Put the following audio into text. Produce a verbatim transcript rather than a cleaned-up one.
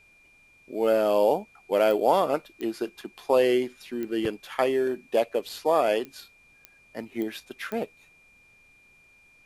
Well, what I want is it to play through the entire deck of slides, and here's the trick.